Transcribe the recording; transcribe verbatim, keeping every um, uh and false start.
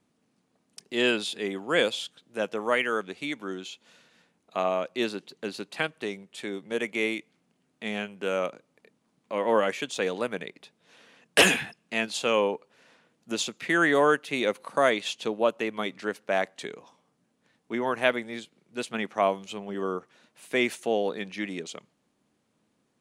is a risk that the writer of the Hebrews uh, is, is attempting to mitigate and, uh, or, or I should say eliminate. And so the superiority of Christ to what they might drift back to. We weren't having these this many problems when we were faithful in Judaism.